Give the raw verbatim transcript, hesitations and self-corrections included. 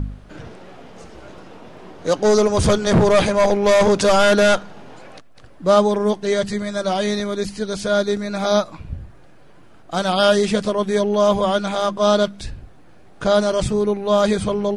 يقول المصنف رحمه الله تعالى: باب الرقية من العين والاستغسال منها. عن عائشة رضي الله عنها قالت: كان رسول الله صلى الله